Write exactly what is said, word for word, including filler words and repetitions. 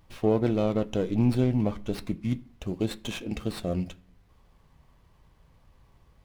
vorgelagerter Inseln macht das Gebiet touristisch interessant.